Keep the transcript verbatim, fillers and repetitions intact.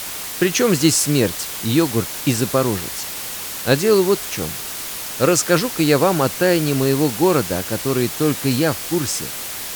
Причем здесь смерть, йогурт и запорожец? А дело вот в чем. Расскажу-ка я вам о тайне моего города, о которой только я в курсе.